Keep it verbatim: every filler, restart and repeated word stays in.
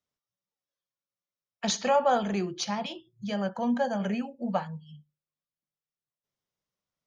Es troba al riu Chari i a la conca del riu Ubangi.